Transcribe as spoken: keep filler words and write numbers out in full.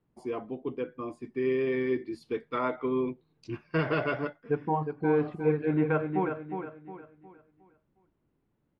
Il y a beaucoup d'intensité, du spectacle. Je pense que tu es de Liverpool.